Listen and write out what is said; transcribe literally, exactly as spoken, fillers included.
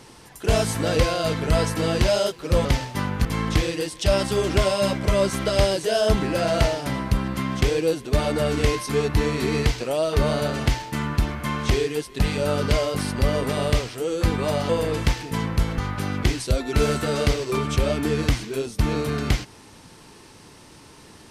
Красная, красная кровь, через час уже просто земля, через два на ней цветы и трава, через три она снова жива и согрета лучами звезды.